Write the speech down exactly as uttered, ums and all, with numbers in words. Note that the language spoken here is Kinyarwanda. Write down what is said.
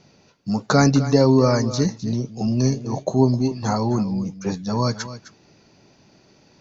Umukandida wanjye ni umwe rukumbi nta wundi, ni Perezida wacu.